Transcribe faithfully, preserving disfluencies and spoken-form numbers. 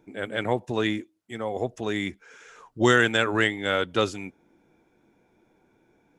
and and hopefully, you know, hopefully, wearing that ring uh, doesn't